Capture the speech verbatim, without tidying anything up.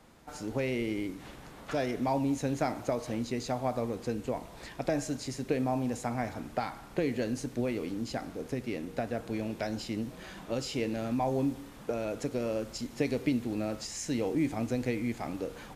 只会在猫咪身上造成一些消化道的症状啊，但是其实对猫咪的伤害很大，对人是不会有影响的，这点大家不用担心。而且呢，猫瘟呃这个这个病毒呢是有预防针可以预防的。